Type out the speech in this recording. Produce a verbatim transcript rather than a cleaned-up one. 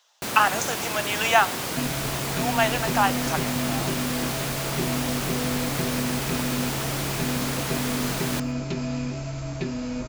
อ่านหนังสือพิมพ์วันนี้หรือยังรู้ไหมเรื่องนักกายเป็นขัน